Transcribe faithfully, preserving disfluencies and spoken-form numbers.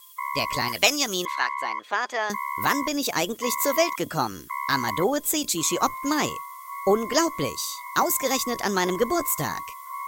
Der kleine Benjamin fragt seinen Vater, wann bin ich eigentlich zur Welt gekommen? Amadoe Cici opt Mai. Unglaublich, ausgerechnet an meinem Geburtstag.